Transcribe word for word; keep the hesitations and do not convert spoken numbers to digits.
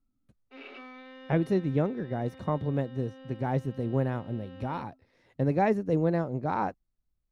I would say the younger guys complement this, the guys that they went out and they got. And the guys that they went out and got,